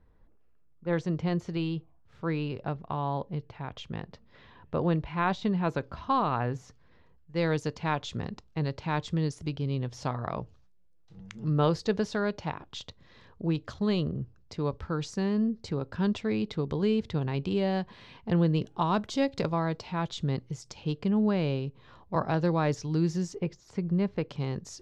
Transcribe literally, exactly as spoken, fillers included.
There's intensity free of all attachment. But when passion has a cause, there is attachment, and attachment is the beginning of sorrow. Mm-hmm. Most of us are attached. We cling to a person, to a country, to a belief, to an idea, and when the object of our attachment is taken away or otherwise loses its significance,